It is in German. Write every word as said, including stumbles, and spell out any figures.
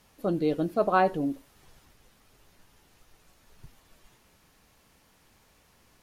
von deren Verbreitung.